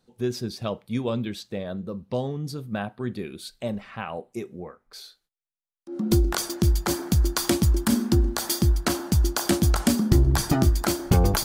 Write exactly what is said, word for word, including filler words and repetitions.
this has helped you understand the bones of MapReduce and how it works.